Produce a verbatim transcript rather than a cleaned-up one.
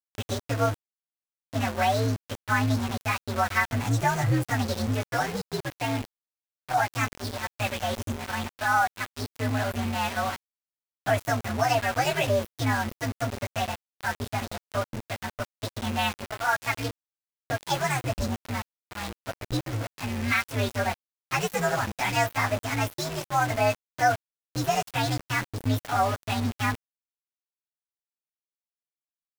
in a way describing and exactly what happened. And you don't know who's going to get injured. So only people saying, or Campy have segregation in the line of law, Campy criminals in there, or, or something, whatever, whatever it is, you know, some, some people say that, oh, he's going to get caught and put sticking in there, and oh, Campy. So everyone has their thing in that line, but the people who can master each other. And this is another one, Darnell Savage, and I've seen this one about, so he's at a training camp, he's missed all the training camp.